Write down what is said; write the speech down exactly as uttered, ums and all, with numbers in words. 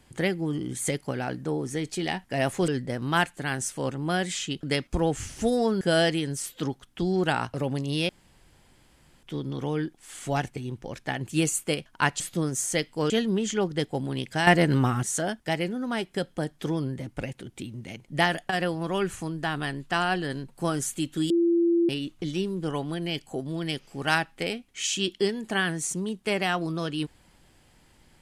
întregul secol al douăzecilea, care a fost de mari transformări și de profundări în structura României, un rol foarte important. Este acest un secol cel mijloc de comunicare în masă, care nu numai că pătrunde pretutindeni, dar are un rol fundamental în constituirea limbi române comune curate și în transmiterea unor